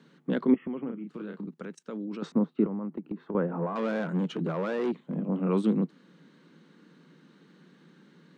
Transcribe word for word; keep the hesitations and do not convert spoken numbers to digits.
My ako my si môžeme vytvoriť akoby predstavu úžasnosti romantiky v svojej hlave a niečo ďalej, môžeme rozvinúť